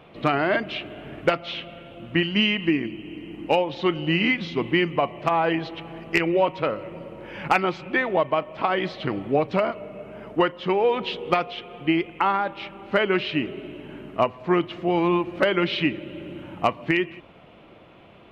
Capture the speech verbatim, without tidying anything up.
that believing also leads to being baptized in water. And as they were baptized in water, we're told that they had fellowship, a fruitful fellowship, a faithful